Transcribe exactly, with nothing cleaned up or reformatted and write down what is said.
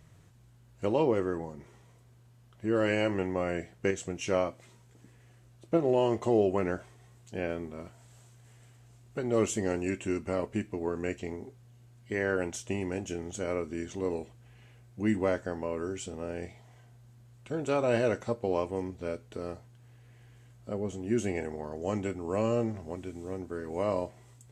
Hello everyone. Here I am in my basement shop. It's been a long cold winter, and uh, been noticing on YouTube how people were making air and steam engines out of these little weed whacker motors, and I turns out I had a couple of them that uh, I wasn't using anymore. One didn't run, one didn't run very well,